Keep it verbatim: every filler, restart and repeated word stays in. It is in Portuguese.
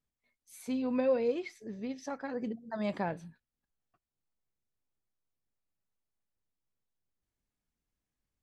Se o meu ex vive socado aqui dentro da minha casa.